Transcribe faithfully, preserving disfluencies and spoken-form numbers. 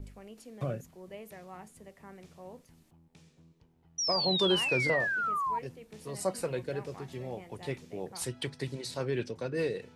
twenty-two million school days are lost to the common cold? あ、本当ですか。じゃあ、えっと、サクさんが行かれた時もこう結構積極的に喋るとかで